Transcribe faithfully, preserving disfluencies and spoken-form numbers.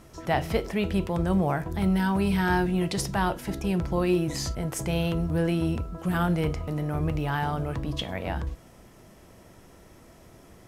that fit three people, no more. And now we have, you know, just about fifty employees and staying really grounded in the Normandy Isle, North Beach area.